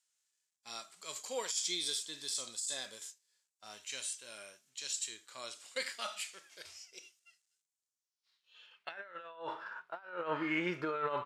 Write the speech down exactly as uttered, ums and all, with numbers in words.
Uh, of course, Jesus did this on the Sabbath, uh, just uh, just to cause more controversy. I don't know. I don't know if he's doing it on